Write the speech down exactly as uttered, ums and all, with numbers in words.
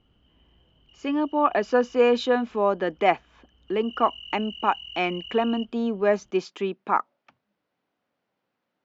Singapore Association for the Deaf, Lengkok Empat and Clementi West Distripark.